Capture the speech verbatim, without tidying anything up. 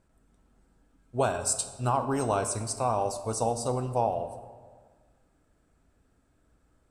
West, not realizing Styles was also involved.